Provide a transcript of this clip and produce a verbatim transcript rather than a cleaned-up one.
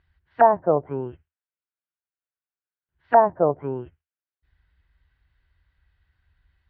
faculty, faculty.